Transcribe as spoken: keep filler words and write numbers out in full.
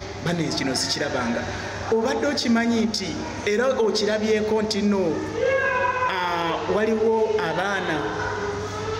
bane kino sikirabanga obadde okimanyi nti era okirabyeko nti no waliwo abaana